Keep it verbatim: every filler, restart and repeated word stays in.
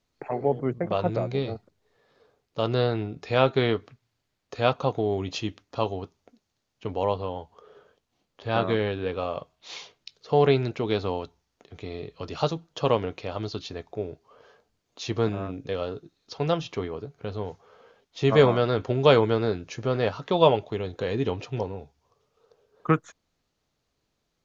방법을 생각하지 맞는 게 않으면. 나는 대학을 대학하고 우리 집하고 좀 멀어서 아, 대학을 내가 서울에 있는 쪽에서 이렇게 어디 하숙처럼 이렇게 하면서 지냈고 아, 집은 내가 성남시 쪽이거든. 그래서 아, 집에 아. 오면은 본가에 오면은 주변에 학교가 많고 이러니까 애들이 엄청 많어. 그렇지.